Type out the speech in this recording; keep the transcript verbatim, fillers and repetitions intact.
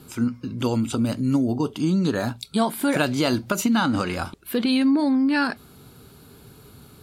för de som är något yngre ja, för, för att hjälpa sina anhöriga. För det är ju många